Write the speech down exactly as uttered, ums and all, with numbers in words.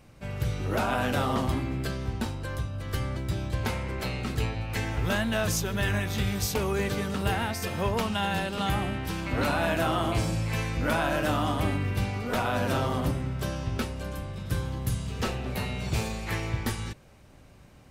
Right on. Lend us some energy so it can last the whole night long. Right on, right on, right on.